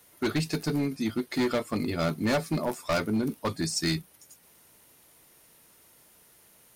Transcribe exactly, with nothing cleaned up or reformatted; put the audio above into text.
berichteten die Rückkehrer von ihrer nervenaufreibenden Odyssee.